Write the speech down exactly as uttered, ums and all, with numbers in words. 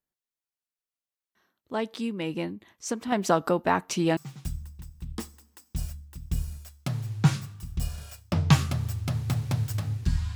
Like you, Megan, sometimes I'll go back to young.